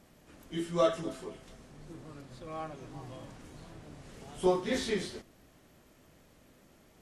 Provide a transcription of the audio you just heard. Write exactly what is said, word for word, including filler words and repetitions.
if you are truthful. So this is